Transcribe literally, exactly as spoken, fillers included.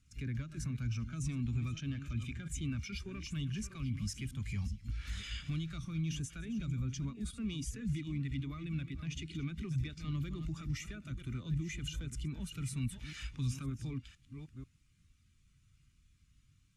Regaty są także okazją do wywalczenia kwalifikacji na przyszłoroczne Igrzyska Olimpijskie w Tokio. Monika Hojnisz-Starynga wywalczyła ósme miejsce w biegu indywidualnym na piętnaście kilometrów biatlonowego Pucharu Świata, który odbył się w szwedzkim Östersund. Pozostałe Polki